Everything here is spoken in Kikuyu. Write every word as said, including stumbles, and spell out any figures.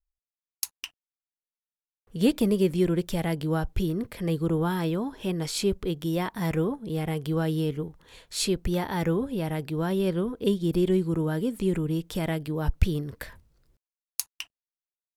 Gĩkĩ nĩ gĩthiũrũrĩ kĩa rangi wa pink na igũrũ wayo hena shape ĩngĩ ya arrow ya rangi wa yellow. Shape ya arrow ya rangi wa yellow ĩigĩrĩirwo igũrũ wa gĩthiũrũrĩ kĩa rangi wa pink.